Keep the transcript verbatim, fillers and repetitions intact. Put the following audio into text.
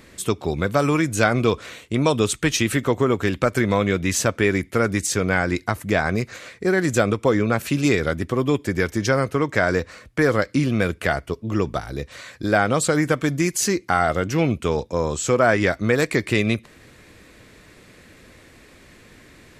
Come? Valorizzando in modo specifico quello che è il patrimonio di saperi tradizionali afghani e realizzando poi una filiera di prodotti di artigianato locale per il mercato globale. La nostra Rita Pedizzi ha raggiunto oh, Soraya Melek, che in